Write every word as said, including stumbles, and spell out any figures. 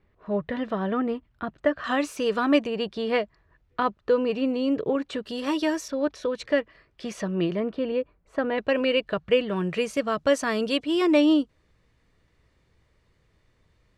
Hotel वालों ने अब तक हर सेवा में देरी की है। अब तो मेरी नींद उड़ चुकी है यह सोच सोचकर कि सम्मेलन के लिए समय पर मेरे कपड़े लॉन्ड्री से वापस आएंगे भी या नहीं।